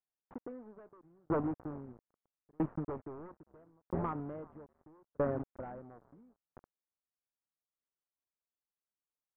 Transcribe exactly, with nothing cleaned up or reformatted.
Tem os usadores ali com três vírgula cinquenta e oito, que é uma média para a Mobi.